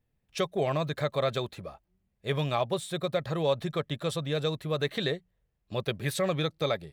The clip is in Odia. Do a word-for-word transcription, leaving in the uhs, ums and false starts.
ନିଜକୁ ଅଣଦେଖା କରାଯାଉଥିବା ଏବଂ ଆବଶ୍ୟକତାଠାରୁ ଅଧିକ ଟିକସ ଦିଆଯାଉଥିବା ଦେଖିଲେ ମୋତେ ଭୀଷଣ ବିରକ୍ତ ଲାଗେ।